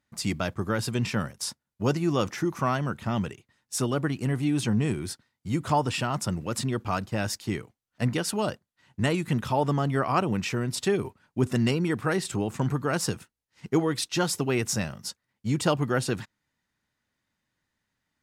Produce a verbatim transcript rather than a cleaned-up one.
To you by Progressive Insurance. Whether you love true crime or comedy, celebrity interviews or news, you call the shots on what's in your podcast queue. And guess what? Now you can call them on your auto insurance too with the Name Your Price tool from Progressive. It works just the way it sounds. You tell Progressive